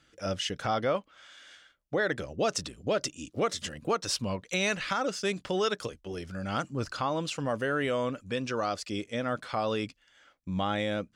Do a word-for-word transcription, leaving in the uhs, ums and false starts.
of Chicago. Where to go, what to do, what to eat, what to drink, what to smoke, and how to think politically, believe it or not, with columns from our very own Ben Joravsky and our colleague Maya